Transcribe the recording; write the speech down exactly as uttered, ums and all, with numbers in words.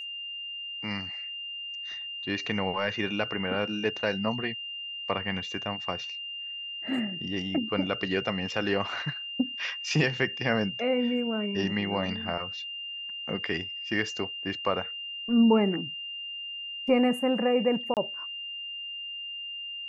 Mm, yo es que no voy a decir la primera letra del nombre para que no esté tan fácil. Y, y con el apellido también salió. Sí, efectivamente. Amy Amy Winehouse. Winehouse. Ok, sigues tú, dispara. Bueno, ¿quién es el rey del pop?